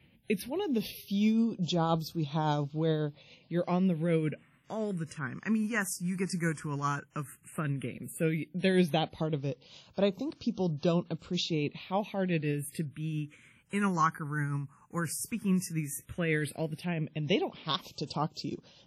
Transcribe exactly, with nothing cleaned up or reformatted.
It's one of the few jobs we have where you're on the road all the time. I mean, yes, you get to go to a lot of fun games, so there is that part of it. But I think people don't appreciate how hard it is to be in a locker room or speaking to these players all the time, and they don't have to talk to you.